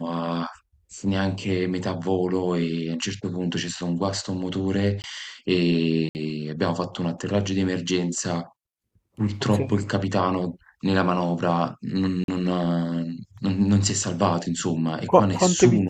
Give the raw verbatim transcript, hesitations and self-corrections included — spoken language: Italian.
ma neanche metà volo e a un certo punto c'è stato un guasto a un motore e abbiamo fatto un atterraggio di emergenza. Sì. Purtroppo il capitano nella manovra non, non ha- non- non si è salvato, insomma, e qua Qua- quante, vi- nessuno